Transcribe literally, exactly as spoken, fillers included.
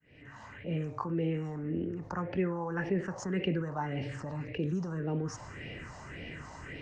Ehm, come, mhmm, proprio la sensazione che doveva essere, che lì dovevamo s